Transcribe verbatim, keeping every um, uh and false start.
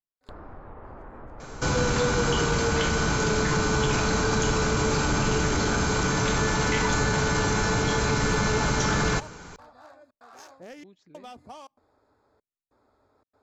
पूछ ले।